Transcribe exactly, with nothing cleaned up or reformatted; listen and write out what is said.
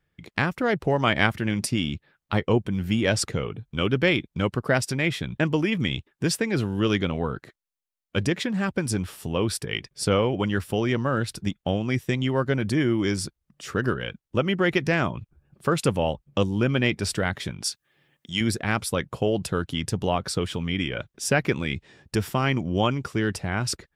After I pour my afternoon tea, I open V S Code. No debate, no procrastination. And believe me, this thing is really going to work. Addiction happens in flow state, so when you're fully immersed, the only thing you are going to do is trigger it. Let me break it down. First of all, eliminate distractions. Use apps like Cold Turkey to block social media. Secondly, define one clear task,